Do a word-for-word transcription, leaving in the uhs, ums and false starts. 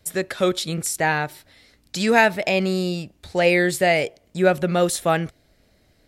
The coaching staff, do you have any players that you have the most fun